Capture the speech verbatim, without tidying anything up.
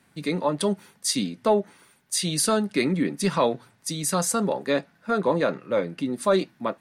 警案中持刀刺傷警員之後自殺身亡嘅香港人梁建輝，勿